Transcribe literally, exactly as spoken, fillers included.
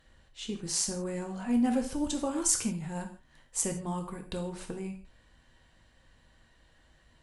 "She was so ill, I never thought of asking her," said Margaret dolefully.